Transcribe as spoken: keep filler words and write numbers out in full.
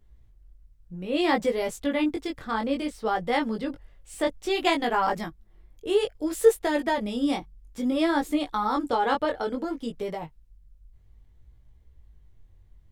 में अज्ज रैस्टोरैंट च खाने दे सोआदै मूजब सच्चें गै नराज आं। एह् उस स्तर दा नेईं ऐ जनेहा असें आम तौरा पर अनुभव कीते दा ऐ।